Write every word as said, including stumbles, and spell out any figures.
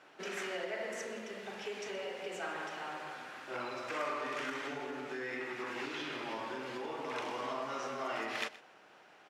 diese Lebensmittelpakete gesammelt haben. Насправді, любов людей до іншого один до одного, вона не знає.